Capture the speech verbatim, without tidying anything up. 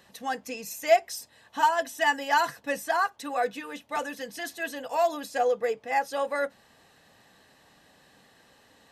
twenty-six. Hag Sameach Pesach to our Jewish brothers and sisters and all who celebrate Passover.